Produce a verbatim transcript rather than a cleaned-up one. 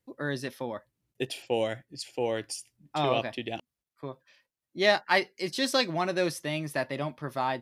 or is it four? It's four. It's four. It's two oh, okay. up, two down. Cool. Yeah, I. It's just like one of those things that they don't provide